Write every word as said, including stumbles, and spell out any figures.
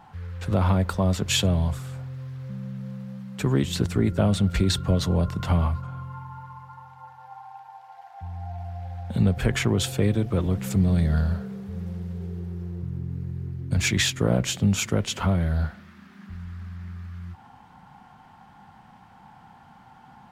to the high closet shelf, to reach the three thousand piece puzzle at the top. And the picture was faded but looked familiar. And she stretched and stretched higher.